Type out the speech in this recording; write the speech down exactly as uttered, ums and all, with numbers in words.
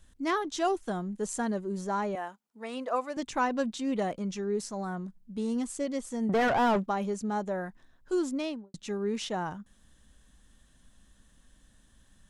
Now Jotham, the son of Uzziah, reigned over the tribe of Judah in Jerusalem, being a citizen thereof by his mother, whose name was Jerusha.